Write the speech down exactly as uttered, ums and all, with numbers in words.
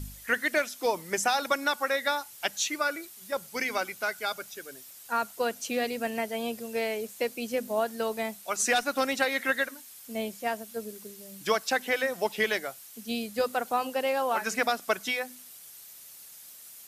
Cricketers को मिसाल बनना पड़ेगा, अच्छी वाली या बुरी वाली, ताकि आप अच्छे बने? आपको अच्छी वाली बनना चाहिए, क्योंकि इससे पीछे बहुत लोग हैं। और सियासत होनी चाहिए क्रिकेट में? नहीं, सियासत तो बिल्कुल नहीं। जो अच्छा खेले वो खेलेगा जी, जो परफॉर्म करेगा वो। और जिसके पास पर्ची है